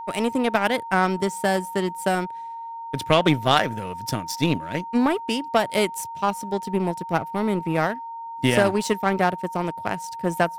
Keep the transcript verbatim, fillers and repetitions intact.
anything about it. Um, this says that it's um, it's probably Vive though if it's on Steam, right? Might be, but it's possible to be multi-platform in V R. Yeah. So we should find out if it's on the Quest because that's